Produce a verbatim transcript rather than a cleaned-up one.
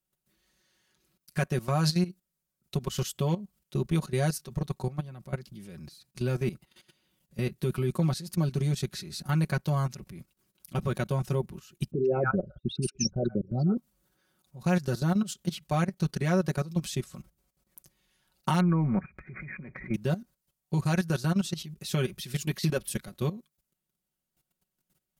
κατεβάζει το ποσοστό το οποίο χρειάζεται το πρώτο κόμμα για να πάρει την κυβέρνηση. Δηλαδή, ε, το εκλογικό μας σύστημα λειτουργεί ως εξής. Αν εκατό άνθρωποι, από εκατό ανθρώπους, οι τριάντα ψηφίσουν ο Χάρης Νταζάνος έχει πάρει το τριάντα τοις εκατό των ψήφων. Αν όμως ψηφίσουν εξήντα, ο Χάρης Νταζάνος έχει, sorry, ψηφίσουν εξήντα από τους εκατό,